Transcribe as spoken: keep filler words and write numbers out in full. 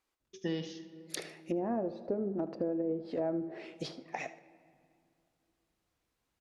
Richtig. Ja, das stimmt natürlich. Ähm, ich, äh